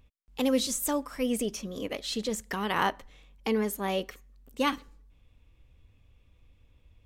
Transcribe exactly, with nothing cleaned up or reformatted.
And it was just so crazy to me that she just got up and was like, yeah.